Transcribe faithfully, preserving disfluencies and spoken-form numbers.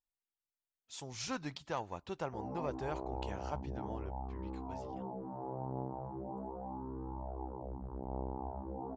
Son jeu de guitare-voix totalement novateur conquiert rapidement le public brésilien.